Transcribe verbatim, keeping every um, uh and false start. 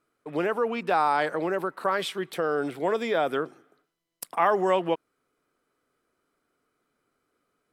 whenever we die or whenever Christ returns, one or the other, our world will